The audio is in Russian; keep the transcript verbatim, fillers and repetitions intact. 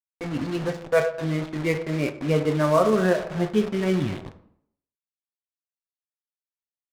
негосударственными субъектами ядерного оружия значительно ниже.